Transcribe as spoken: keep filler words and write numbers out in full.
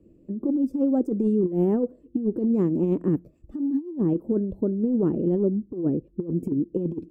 มันก็ไม่ใช่ว่าจะดีอยู่แล้วอยู่กันอย่างแออัดทำให้หลายคนทนไม่ไหวและล้มป่วยรวมถึงเอดิธ